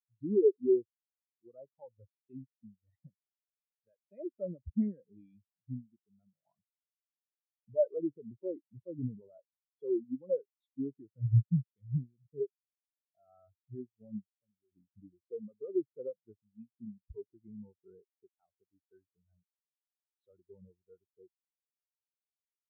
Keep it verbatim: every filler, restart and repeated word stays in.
do it with what I call the safety net that Samsung apparently didn't get the memo on. But like I said, before before I get into that, so you want to screw with your friends and family a bit. Uh, here's one fun way that you can do this. So my brother set up this weekly poker game over at his house every Thursday night. Started going over there to play